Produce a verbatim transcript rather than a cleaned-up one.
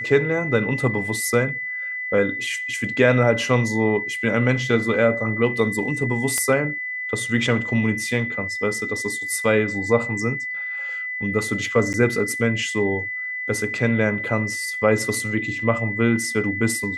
kennenlernen, dein Unterbewusstsein, weil ich, ich würde gerne halt schon so, ich bin ein Mensch, der so eher dran glaubt, an so Unterbewusstsein, dass du wirklich damit kommunizieren kannst, weißt du, dass das so zwei so Sachen sind und dass du dich quasi selbst als Mensch so besser kennenlernen kannst, weißt, was du wirklich machen willst, wer du bist und